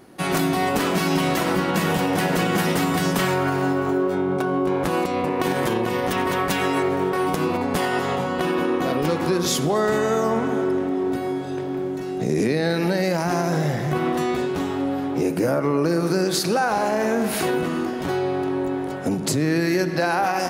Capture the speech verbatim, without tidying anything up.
Gotta look this world in the eye. You gotta live this life until you die.